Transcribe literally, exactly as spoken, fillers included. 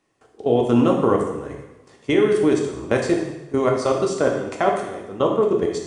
or the number of the name. Here is wisdom. Let him who has understanding calculate the number of the beast,